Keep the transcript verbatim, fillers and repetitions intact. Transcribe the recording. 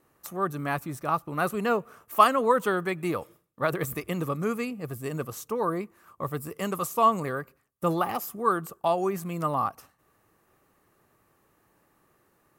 words in Matthew's gospel. And as we know, final words are a big deal. Whether it's the end of a movie, if it's the end of a story, or if it's the end of a song lyric, the last words always mean a lot.